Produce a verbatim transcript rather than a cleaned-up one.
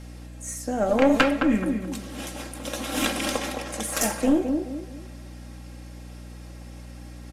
So, hmm, it's a stuffing.